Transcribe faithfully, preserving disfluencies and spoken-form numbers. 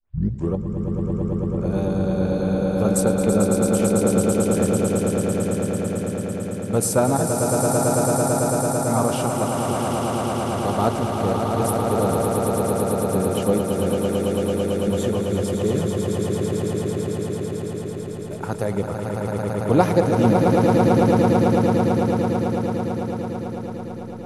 غلسات كده. بس انا عايز ارشح لك، ابعت لك ليست كده شويه موسيقى كلاسيكيه هتعجبك، كلها حاجات قديمه.